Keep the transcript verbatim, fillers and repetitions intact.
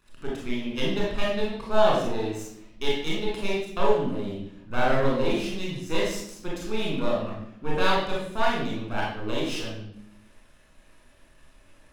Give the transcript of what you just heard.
Between independent clauses, it indicates only that a relation exists between them without defining that relation.